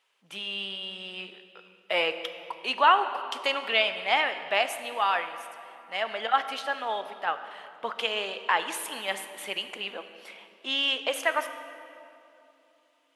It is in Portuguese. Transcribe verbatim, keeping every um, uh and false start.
de é, igual que tem no Grammy, né? Best New Artist, né? O melhor artista novo e tal. Porque aí sim seria incrível. E esse negócio